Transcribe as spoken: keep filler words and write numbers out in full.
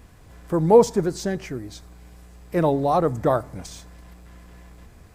for most of its centuries in a lot of darkness.